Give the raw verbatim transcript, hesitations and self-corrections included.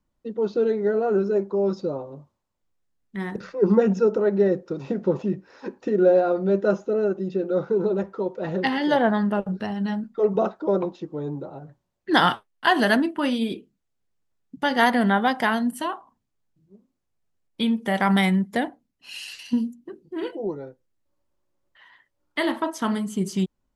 Ti posso regalare, sai cosa? Eh. Un mezzo traghetto, tipo ti, ti le- a metà strada dice no, non è E coperto. allora non va bene. Col balcone ci puoi andare. No, allora mi puoi pagare una vacanza interamente Pure. e la facciamo in Sicilia.